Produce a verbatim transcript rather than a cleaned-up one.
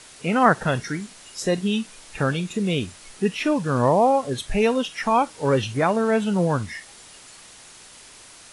"In our country," said he, turning to me, "the children are all as pale as chalk or as yaller as an orange."